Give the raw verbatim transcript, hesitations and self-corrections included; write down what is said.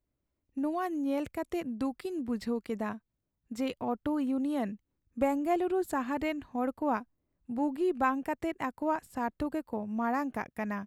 ᱱᱚᱶᱟ ᱧᱮᱞ ᱠᱟᱛᱮᱫ ᱫᱩᱠᱤᱧ ᱵᱩᱡᱷᱟᱹᱣ ᱠᱮᱫᱟ ᱡᱮ ᱚᱴᱳ ᱤᱭᱩᱱᱤᱭᱚᱱ ᱵᱮᱝᱜᱟᱞᱩᱨᱩ ᱥᱟᱦᱟᱨ ᱨᱮᱱ ᱦᱚᱲ ᱠᱚᱣᱟᱜ ᱵᱩᱜᱤ ᱵᱟᱝ ᱠᱟᱛᱮᱫ ᱟᱠᱚᱣᱟᱜ ᱥᱟᱨᱛᱷᱚ ᱜᱮᱠᱚ ᱢᱟᱲᱟᱝ ᱠᱟᱜ ᱠᱟᱱᱟ ᱾